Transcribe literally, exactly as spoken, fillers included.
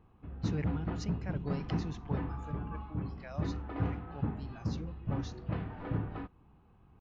Su hermano se encargó de que sus poemas fueran republicados en una recopilación póstuma.